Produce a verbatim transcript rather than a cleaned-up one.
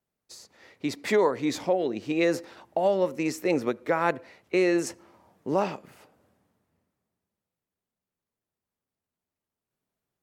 He's pure, he's holy, he is all of these things, but God is love.